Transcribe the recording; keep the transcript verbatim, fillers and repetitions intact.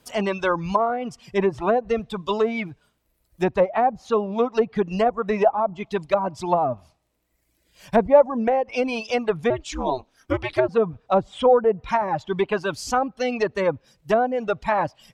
and in their minds, it has led them to believe that they absolutely could never be the object of God's love. Have you ever met any individual who, because of a sordid past or because of something that they have done in the past,